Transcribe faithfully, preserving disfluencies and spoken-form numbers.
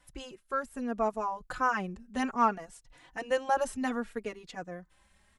Let's be, first and above all, kind, then honest, and then let us never forget each other.